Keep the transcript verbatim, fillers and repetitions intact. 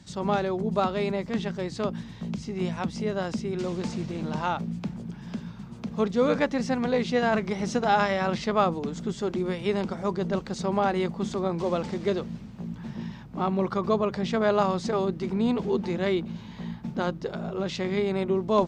Soomaaliya ugu baaqay inay ka shaqeyso sidii xabsiyadaasi looga sii deyn lahaa. horjooga ka tirsan maleeshiyada argagixisada ah ee Al-Shabaab oo isku soo dhiibay ciidanka xoogga dalka Soomaaliya ku sugan gobolka Gedo. maamulka gobolka Shabeellaha Hoose oo digniin u diray dad la sheegay inay dhul boob